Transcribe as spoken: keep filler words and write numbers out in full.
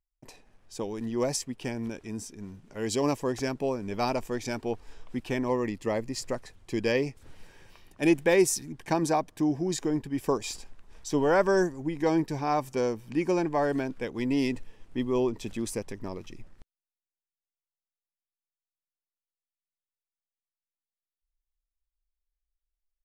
So in U S we can, in, in Arizona for example, in Nevada for example, we can already drive these trucks today. And it basically comes up to who's going to be first. So wherever we're going to have the legal environment that we need, we will introduce that technology.